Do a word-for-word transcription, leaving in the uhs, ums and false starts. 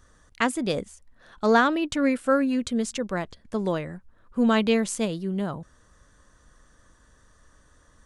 As it is, allow me to refer you to Mister Brett, the lawyer, whom I dare say you know.